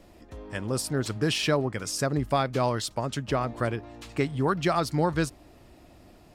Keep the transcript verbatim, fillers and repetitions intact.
And listeners of this show will get a seventy-five dollars sponsored job credit to get your jobs more visible.